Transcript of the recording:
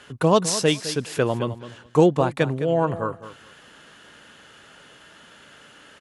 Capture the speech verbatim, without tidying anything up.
For God's sake, said Philemon, go back and warn her.